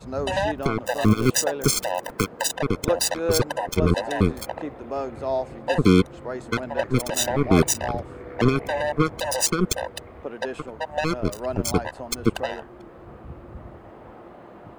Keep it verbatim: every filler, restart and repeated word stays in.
No sheet on the front of the trailer. Looks good, plus it's easy to keep the bugs off. You just spray some Windex on there, wipe them off. Put additional uh, running lights on this trailer.